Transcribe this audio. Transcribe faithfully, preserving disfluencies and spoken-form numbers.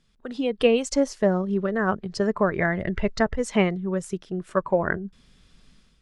When he had gazed his fill, he went out into the courtyard and picked up his hen, who was seeking for corn.